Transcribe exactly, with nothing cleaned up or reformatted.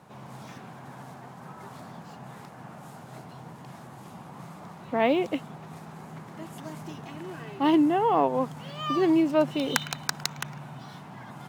Right? That's lefty and right. I know. You're going to use both feet.